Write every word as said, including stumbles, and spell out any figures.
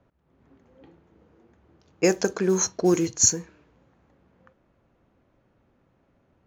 это клюв курицы.